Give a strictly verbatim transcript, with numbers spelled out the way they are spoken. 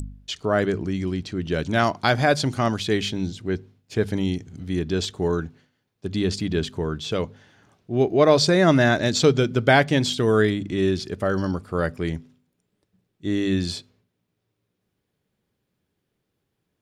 describe it legally to a judge. Now, I've had some conversations with Tiffany via Discord, the D S D Discord. So w- what I'll say on that, and so the, the back end story is, if I remember correctly, is